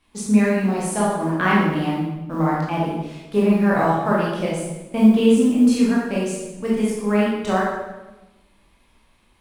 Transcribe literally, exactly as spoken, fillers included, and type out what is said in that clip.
"Just marrying myself when I'm a man," remarked Eddie, giving her a hearty kiss, then gazing into her face with his great dark